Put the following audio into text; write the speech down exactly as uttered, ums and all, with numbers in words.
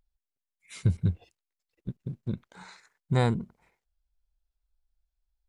那